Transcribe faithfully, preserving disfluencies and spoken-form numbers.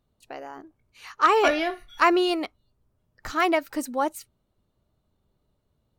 by that. I, Are you? I mean, kind of, because what's